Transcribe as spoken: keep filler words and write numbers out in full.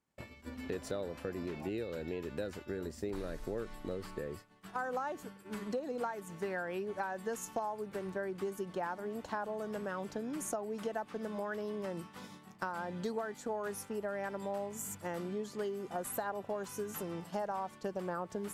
it's all a pretty good deal. I mean, it doesn't really seem like work most days. Our life, daily lives vary. Uh, this fall we've been very busy gathering cattle in the mountains, so we get up in the morning and uh, do our chores, feed our animals, and usually uh, saddle horses and head off to the mountains.